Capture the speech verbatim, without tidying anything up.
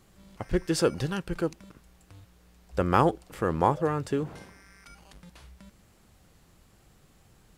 I picked this up. Didn't I pick up the mount for a Mothron too?